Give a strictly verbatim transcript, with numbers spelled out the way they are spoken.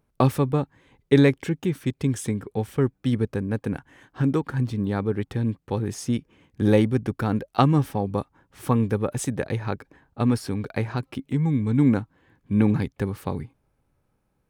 ꯑꯐꯕ ꯏꯂꯦꯛꯇ꯭ꯔꯤꯛꯀꯤ ꯐꯤꯇꯤꯡꯁꯤꯡ ꯑꯣꯐꯔ ꯄꯤꯕꯇ ꯅꯠꯇꯅ ꯍꯟꯗꯣꯛ-ꯍꯟꯖꯤꯟ ꯌꯥꯕ ꯔꯤꯇꯔꯟ ꯄꯣꯂꯤꯁꯤ ꯂꯩꯕ ꯗꯨꯀꯥꯟ ꯑꯃ ꯐꯥꯎꯕ ꯐꯪꯗꯕ ꯑꯁꯤꯗ ꯑꯩꯍꯥꯛ ꯑꯃꯁꯨꯡ ꯑꯩꯍꯥꯛꯀꯤ ꯏꯃꯨꯡ-ꯃꯅꯨꯡꯅ ꯅꯨꯡꯉꯥꯏꯇꯕ ꯐꯥꯎꯏ ꯫